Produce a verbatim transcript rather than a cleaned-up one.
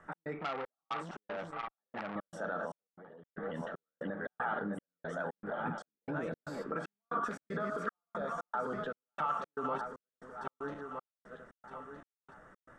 I make my way to Austria, and I'm going to set up a into it. And if it happens, I will go into English. But if you want to speed up the process, I would just talk to your most, talk to your most,